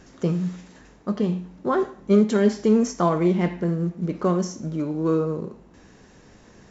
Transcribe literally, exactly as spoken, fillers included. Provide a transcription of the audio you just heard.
thing. Okay, what interesting story happened because you were